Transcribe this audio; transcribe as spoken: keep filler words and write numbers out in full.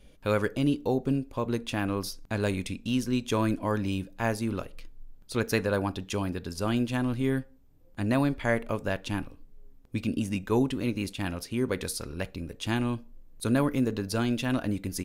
However, any open public channels allow you to easily join or leave as you like. So let's say that I want to join the design channel here, and now I'm part of that channel. We can easily go to any of these channels here by just selecting the channel. So now we're in the design channel, and you can see